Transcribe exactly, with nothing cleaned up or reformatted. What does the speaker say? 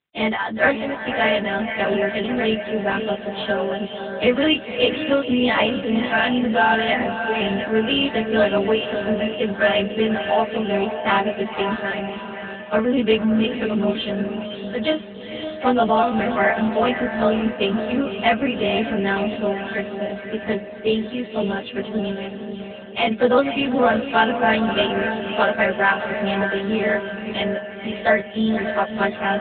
And uh, during the week I announced that we were getting ready to wrap up the show, and it really, it kills me. I've been crying about it, I've been relieved, I feel like a weight was lifted, but I've been also very sad at the same time. A really big mix of emotions. But just from the bottom of my heart, I'm going to tell you thank you every day from now until Christmas, because thank you so much for tuning in. And for those of you who are on Spotify, you get your Spotify Wrapped at the end of the year, and you start seeing your top podcasts